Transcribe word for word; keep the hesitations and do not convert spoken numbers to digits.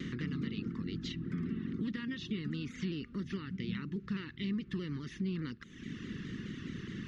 Dragana Marinković. U današnjoj emisiji Od zlata jabuka emitujemo snimak